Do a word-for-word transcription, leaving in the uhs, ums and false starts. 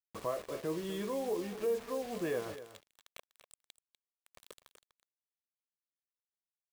Fight like a wee roll, wee red roll there.